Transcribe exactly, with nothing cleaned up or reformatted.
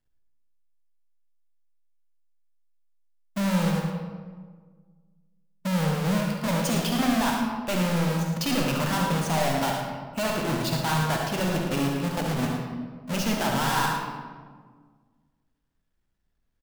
ขนมจีบที่มันแบบเป็นที่เดี๋ยวนี้เขาทำเป็นซองแบบให้เราไปอุ่นใช่ปะแบบที่เราหยิบไปไม่ครบนะไม่ใช่แบบว่า